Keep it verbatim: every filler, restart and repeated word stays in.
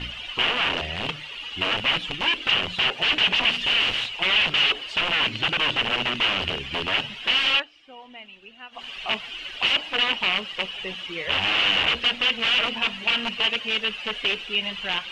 Thailand, gave us weapons. So all the tests, all the some of the exhibitors are going to be down here, you know? There are so many. We have a, a, all four halls booked this year. Uh, we have one dedicated to safety and interaction.